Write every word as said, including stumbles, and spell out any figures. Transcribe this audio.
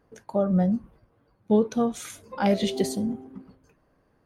Corman, both of Irish descent.